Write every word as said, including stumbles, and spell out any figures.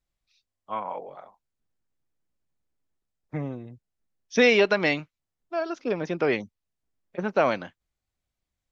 Oh, wow. Mm. Sí, yo también. La verdad es que me siento bien. Esa está buena.